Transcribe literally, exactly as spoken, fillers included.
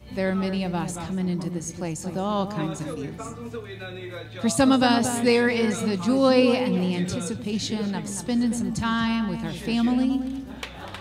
There are many of us coming into this place with all kinds of fears. For some of us, there is the joy and the anticipation of spending some time with our family,